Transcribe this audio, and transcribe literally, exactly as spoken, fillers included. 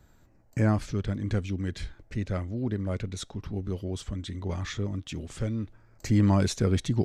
Er führt ein Interview mit Peter Wu, dem Leiter des Kulturbüros von Jingguashi und Jiufen. Thema ist der richtige